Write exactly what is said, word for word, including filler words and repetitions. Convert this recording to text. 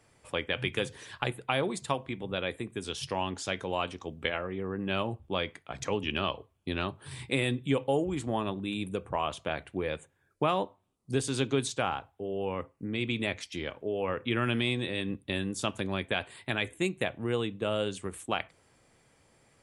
like that, because I I always tell people that I think there's a strong psychological barrier in no. Like, I told you no, you know, and you always want to leave the prospect with, well, this is a good start, or maybe next year, or you know what I mean, and and something like that. And I think that really does reflect